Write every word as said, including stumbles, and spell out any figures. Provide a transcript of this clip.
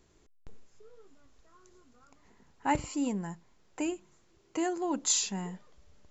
афина ты ты лучшая